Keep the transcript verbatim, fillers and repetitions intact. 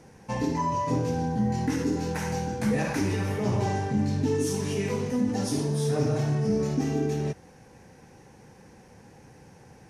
De aquella flor surgieron tantas cosas.